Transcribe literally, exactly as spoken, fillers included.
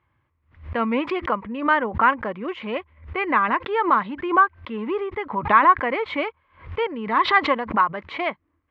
તમે જે કંપનીમાં રોકાણ કર્યું છે તે નાણાકીય માહિતીમાં કેવી રીતે ગોટાળા કરે છે તે નિરાશાજનક બાબત છે.